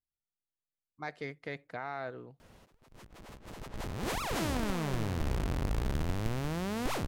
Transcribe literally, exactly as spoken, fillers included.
Mas que, que é caro.